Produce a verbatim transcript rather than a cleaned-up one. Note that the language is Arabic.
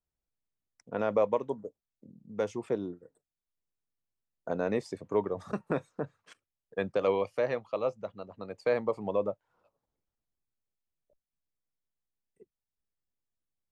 انا ب- برضو ب- بشوف ال... انا نفسي في بروجرام. انت لو فاهم خلاص، ده احنا ده احنا نتفاهم بقى في الموضوع ده.